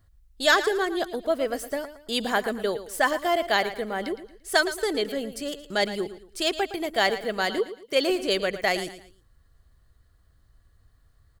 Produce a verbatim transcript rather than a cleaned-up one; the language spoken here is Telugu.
యాజమాన్య ఉపవ్యవస్థ ఈ భాగంలో సహకార కార్యక్రమాలు, సంస్థ నిర్వహించే మరియు చేపట్టిన కార్యక్రమాలు తెలియజేయబడతాయి.